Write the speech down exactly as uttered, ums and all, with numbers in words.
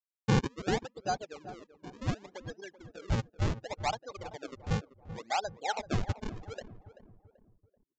பறக்க